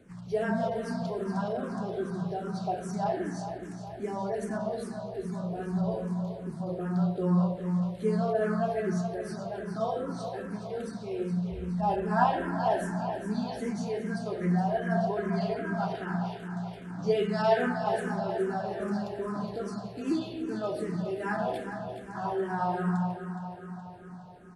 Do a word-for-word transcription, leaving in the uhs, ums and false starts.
Ya hemos formado los resultados parciales y ahora estamos formando, formando todo. Quiero dar una felicitación a todos aquellos que cargaron las mil seiscientas toneladas, las volvieron a bajar. Llegaron hasta la ciudad de los incógnitos y los entregaron a la